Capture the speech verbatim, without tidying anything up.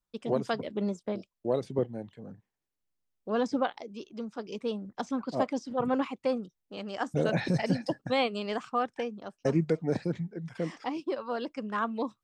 دي كانت ولا مفاجأة سوبر بالنسبة لي. ولا سوبرمان كمان. ولا سوبر دي دي مفاجأتين اصلا. كنت اه فاكرة سوبرمان واحد تاني يعني، اصلا قريب باتمان يعني، ده حوار تاني اصلا. قريب باتمان ابن خالته. ايوه بقول لك ابن عمه.